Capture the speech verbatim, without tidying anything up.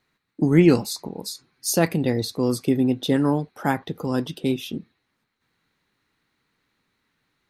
"Real" schools: secondary schools giving a general, practical education.